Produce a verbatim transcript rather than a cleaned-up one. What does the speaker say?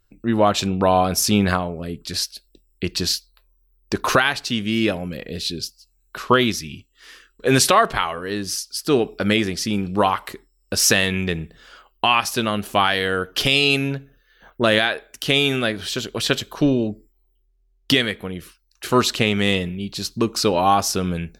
rewatching Raw and seeing how like just it just the Crash T V element is just crazy, and the star power is still amazing. Seeing Rock ascend and Austin on fire, Kane, like I, Kane, like was such, was such a cool gimmick when he first came in. He just looked so awesome, and